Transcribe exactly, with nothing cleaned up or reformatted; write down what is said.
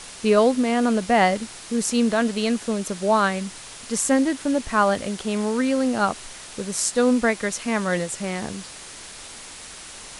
The old man on the bed, who seemed under the influence of wine, descended from the pallet and came reeling up with a stonebreaker's hammer in his hand.